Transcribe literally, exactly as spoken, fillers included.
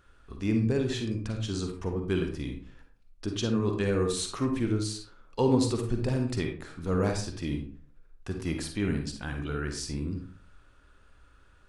The embellishing touches of probability, the general air of scrupulous, almost of pedantic veracity that the experienced angler is seeing.